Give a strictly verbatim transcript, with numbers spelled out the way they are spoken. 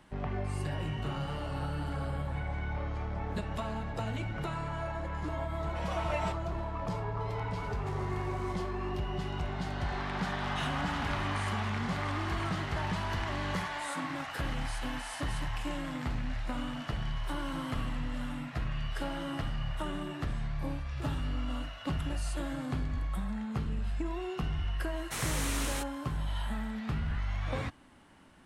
Sa iba napapaligpad mo hanggang sa mga sumakay sa sasakyan pang alam ka ang upang magpaklasan ang iyong kagandahan.